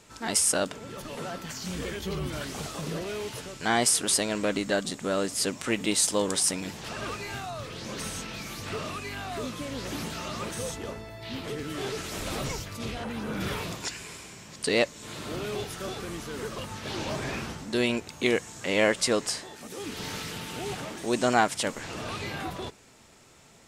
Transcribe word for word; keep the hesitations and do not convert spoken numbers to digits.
Nice sub. Nice Rasengan, but he dodged it well. It's a pretty slow Rasengan. So yep. Doing air, air tilt. We don't have Chopper.